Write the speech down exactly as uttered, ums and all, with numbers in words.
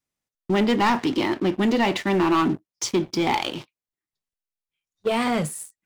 When did that begin? Like, when did I turn that on? Today. Yes.